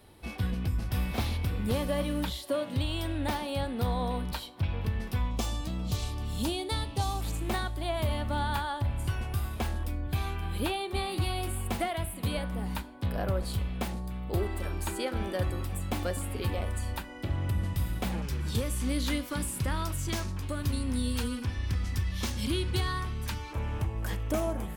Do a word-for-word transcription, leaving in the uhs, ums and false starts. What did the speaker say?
Не горюй, что длинная ночь, и на дождь наплевать. Время есть до рассвета. Короче, утром всем дадут пострелять. Если жив остался, помяни ребят, которых